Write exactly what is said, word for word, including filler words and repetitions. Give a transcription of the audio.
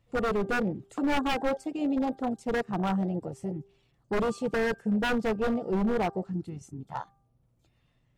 뿌리를 둔 투명하고 책임있는 통치를 강화하는 것은 우리 시대의 근본적인 의무라고 강조했습니다.